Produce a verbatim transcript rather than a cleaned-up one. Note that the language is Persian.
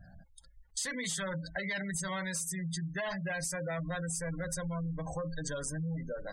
چه میشد اگر میتوانستیم که ده درصد اول ثروتمان به خود اجازه نمیدادند؟